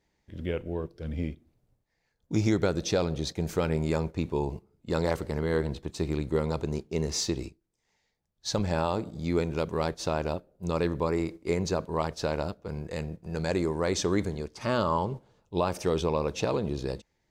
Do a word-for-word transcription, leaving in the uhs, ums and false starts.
could get work than he. We hear about the challenges confronting young people, young African Americans, particularly growing up in the inner city. Somehow you ended up right side up. Not everybody ends up right side up, and, and no matter your race or even your town, life throws a lot of challenges at you.